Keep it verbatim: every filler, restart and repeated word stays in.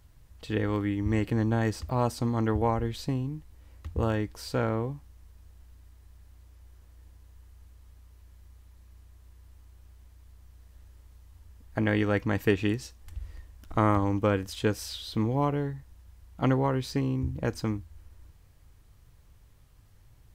Today we'll be making a nice, awesome underwater scene, like so. I know you like my fishies, um, but it's just some water, underwater scene, add some